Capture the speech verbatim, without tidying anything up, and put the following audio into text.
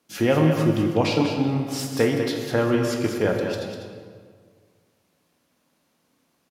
Fähren für die Washington State Ferries gefertigt.